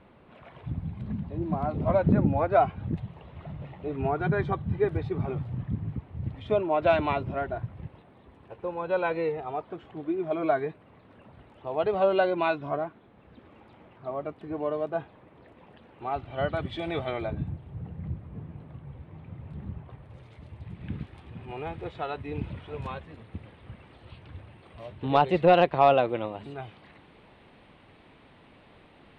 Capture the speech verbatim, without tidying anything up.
এই মাছ ধরার যে মজা, এই মজাটাই সব থেকে বেশি ভালো। ভীষণ মজা হয় মাছ ধরাটা, এত মজা লাগে, আমার তো খুবই ভালো লাগে, সবারই ভালো লাগে মাছ ধরা। খাওয়াটার থেকে বড় কথা মাছ ধরাটা ভীষণই ভালো লাগে। মনে হয় তো সারাদিন শুধু মাছই মাছই ধরা খাওয়া লাগবে না মাছ না।